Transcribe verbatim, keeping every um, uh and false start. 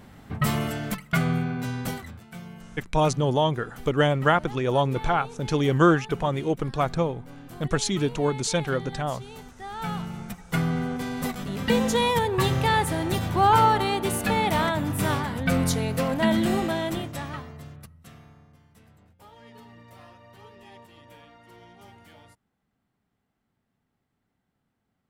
It paused no longer, but ran rapidly along the path until he emerged upon the open plateau and proceeded toward the center of the town.